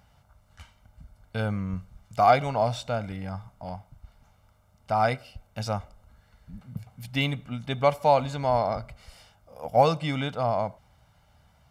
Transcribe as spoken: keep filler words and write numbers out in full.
Øhm, der er ikke nogen af os, der er læger, og der er ikke, altså, det er, egentlig, det er blot for ligesom at rådgive lidt og